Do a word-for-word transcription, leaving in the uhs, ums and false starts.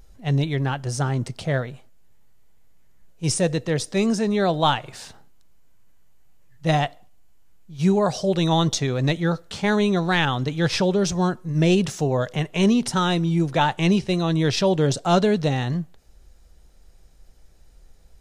and that you're not designed to carry. He said that there's things in your life that you are holding on to and that you're carrying around that your shoulders weren't made for. And anytime you've got anything on your shoulders other than